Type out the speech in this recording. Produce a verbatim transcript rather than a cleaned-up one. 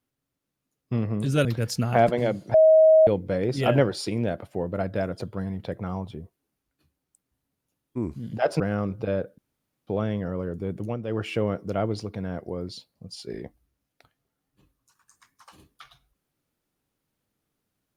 Mm-hmm. Is that like that's not having a base? Yeah. I've never seen that before, but I doubt it's a brand new technology. Hmm. That's around that playing earlier. The the one they were showing that I was looking at was, let's see.